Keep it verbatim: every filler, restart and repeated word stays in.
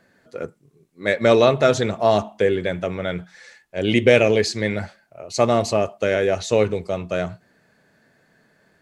Me, me ollaan täysin aatteellinen tämmöinen liberalismin sanansaattaja ja soihdunkantaja.